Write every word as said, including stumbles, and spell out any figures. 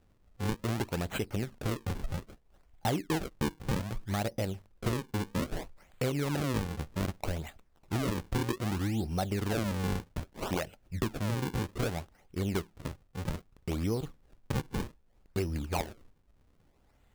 indiko machiegni I O mar L en yo mar Kenya inyalo pidhe e mbui madirom fiel dok moro e yor e wi yaw